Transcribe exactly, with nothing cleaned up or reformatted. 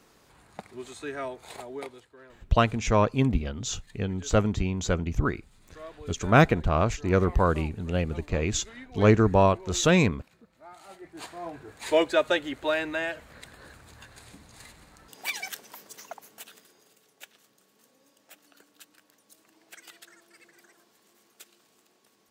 We'll just see how, how well this ground. Plankenshaw Indians in seventeen seventy-three. Mister McIntosh, the other party in the name of the case, later bought the same. Folks, I think he planned that.